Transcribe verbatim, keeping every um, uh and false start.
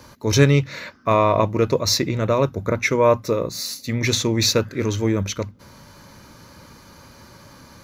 kořeny a, a bude to asi i nadále pokračovat. S tím může souviset i rozvoj například